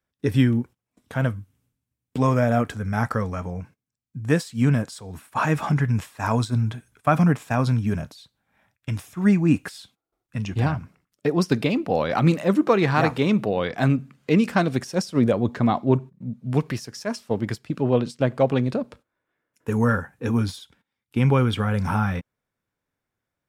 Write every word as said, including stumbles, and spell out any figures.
If you kind of blow that out to the macro level, this unit sold five hundred thousand units in three weeks in Japan. Yeah. It was the Game Boy. I mean, everybody had yeah. a Game Boy, and any kind of accessory that would come out would would be successful because people were just like gobbling it up. They were. It was, Game Boy was riding high.